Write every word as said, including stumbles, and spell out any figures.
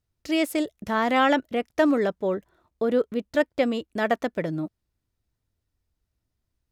വിട്രിയസിൽ ധാരാളം രക്തം ഉള്ളപ്പോൾ ഒരു വിട്രെക്ടമി നടത്തപ്പെടുന്നു.